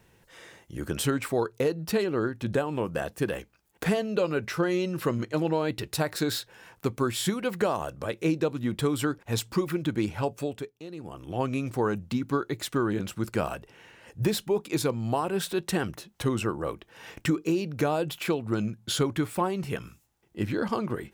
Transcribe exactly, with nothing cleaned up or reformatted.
You can search for Ed Taylor to download that today. Penned on a train from Illinois to Texas, The Pursuit of God by A W Tozer has proven to be helpful to anyone longing for a deeper experience with God. This book is a modest attempt, Tozer wrote, to aid God's children so to find Him. If you're hungry,